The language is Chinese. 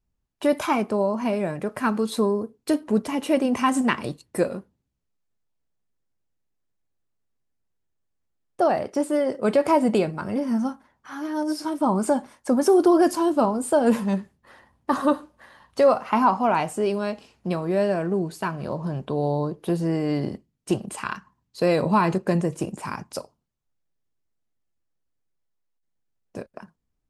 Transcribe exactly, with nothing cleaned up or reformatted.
就太多黑人就看不出，就不太确定他是哪一个。对，就是我就开始点盲，就想说啊，刚刚是穿粉红色，怎么这么多个穿粉红色的？然后就还好，后来是因为纽约的路上有很多就是警察，所以我后来就跟着警察走，对吧？